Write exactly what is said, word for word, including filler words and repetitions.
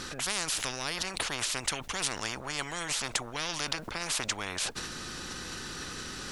advanced, the light increased until presently we emerged into well-lit passageways.